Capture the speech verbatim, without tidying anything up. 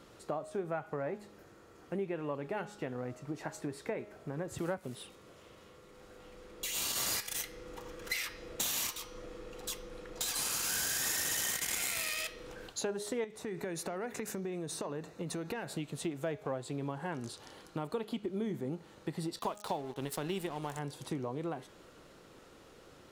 starts to evaporate, and you get a lot of gas generated which has to escape. Now let's see what happens. So the C O two goes directly from being a solid into a gas, and you can see it vaporising in my hands. Now I've got to keep it moving because it's quite cold, and if I leave it on my hands for too long it'll actually